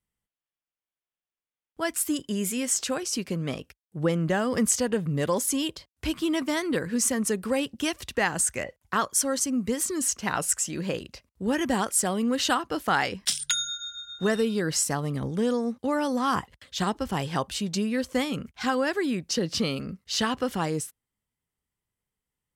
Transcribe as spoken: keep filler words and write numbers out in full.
What's the easiest choice you can make? Window instead of middle seat? Picking a vendor who sends a great gift basket? Outsourcing business tasks you hate? What about selling with Shopify? Whether you're selling a little or a lot, Shopify helps you do your thing, however you cha-ching. Shopify is